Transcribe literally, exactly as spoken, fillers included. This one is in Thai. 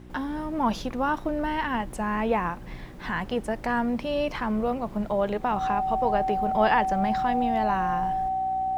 หมอคิดว่าคุณแม่อาจจะอยากหากิจกรรมที่ทำร่วมกับคุณโอ๊ตหรือเปล่าคะเพราะปกติคุณโอ๊ตอาจจะไม่ค่อยมีเวลา